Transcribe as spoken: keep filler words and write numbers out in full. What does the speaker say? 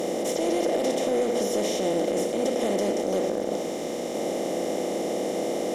Stated editorial position is independent liberal.